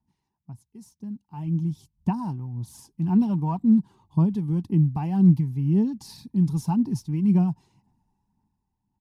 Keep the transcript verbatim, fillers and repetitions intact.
Was ist denn eigentlich da los? In anderen Worten, heute wird in Bayern gewählt. Interessant ist weniger,